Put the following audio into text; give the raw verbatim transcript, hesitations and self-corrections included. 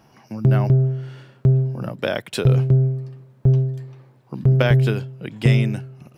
We're now we're now back to we're back to a gain